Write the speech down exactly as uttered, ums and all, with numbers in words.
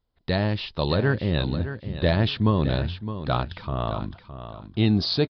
dash the letter N dash Mona dot com. In six